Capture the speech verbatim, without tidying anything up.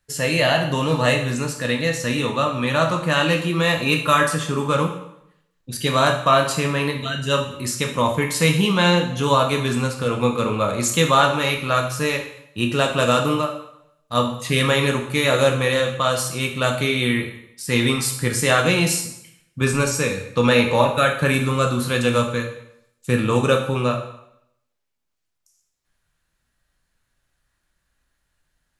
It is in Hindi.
सही है यार, दोनों भाई बिजनेस करेंगे सही होगा। मेरा तो ख्याल है कि मैं एक कार्ड से शुरू करूं, उसके बाद पाँच छह महीने बाद जब इसके प्रॉफिट से ही मैं जो आगे बिजनेस करूंगा करूंगा, इसके बाद मैं एक लाख से एक लाख लगा दूंगा। अब छह महीने रुक के अगर मेरे पास एक लाख की सेविंग्स फिर से आ गई इस बिजनेस से, तो मैं एक और कार्ड खरीद लूंगा दूसरे जगह पे, फिर लोग रखूंगा।